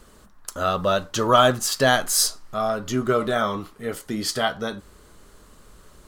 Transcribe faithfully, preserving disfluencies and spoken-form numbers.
Uh, but derived stats uh, do go down if the stat that